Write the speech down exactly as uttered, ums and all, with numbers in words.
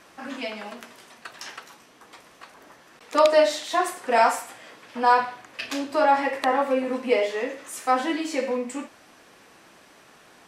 glinieniu. To też szastprast na półtora hektarowej rubieży sfarzyli się buńczucy